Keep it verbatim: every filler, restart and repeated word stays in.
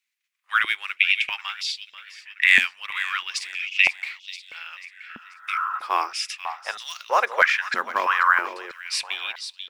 where do we want to be in twelve months, and what do we realistically think um, cost? And a lot of questions are probably around speed.